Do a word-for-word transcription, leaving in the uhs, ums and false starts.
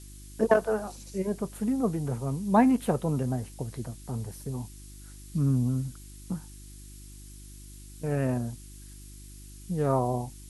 いや、だえっと、次の便だから、毎日は飛んでない飛行機だったんですよ。うん。ええいやー、